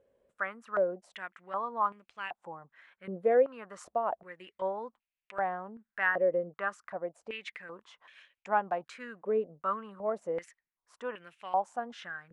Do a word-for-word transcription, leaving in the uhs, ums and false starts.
Friends Road stopped well along the platform and very near the spot where the old, brown, battered, and dust-covered stagecoach, drawn by two great bony horses, stood in the fall sunshine.